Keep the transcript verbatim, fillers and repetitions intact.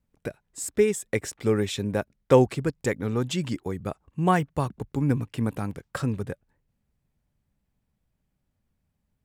ꯇ ꯁ꯭ꯄꯦꯁ ꯑꯦꯛꯁꯄ꯭ꯂꯣꯔꯦꯁꯟꯗ ꯇꯧꯈꯤꯕ ꯇꯦꯛꯅꯣꯂꯣꯖꯤꯒꯤ ꯑꯣꯏꯕ ꯃꯥꯏꯄꯥꯛꯄ ꯄꯨꯝꯅꯃꯛꯀꯤ ꯃꯇꯥꯡꯗ ꯈꯪꯕꯗ